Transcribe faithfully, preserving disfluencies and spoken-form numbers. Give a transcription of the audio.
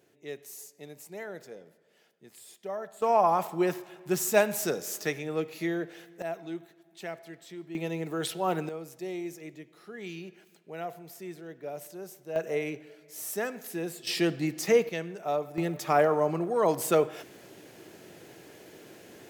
its in its narrative. It starts off with the census. Taking a look here at Luke chapter two, beginning in verse one. In those days, a decree went out from Caesar Augustus that a census should be taken of the entire Roman world. So